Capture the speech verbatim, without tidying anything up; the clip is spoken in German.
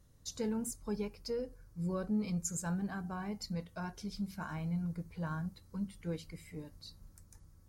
Ausstellungsprojekte wurden in Zusammenarbeit mit örtlichen Vereinen geplant und durchgeführt.